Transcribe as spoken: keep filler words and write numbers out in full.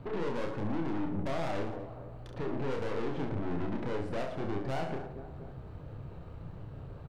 of our community by taking care of our Asian community, because that's where the attack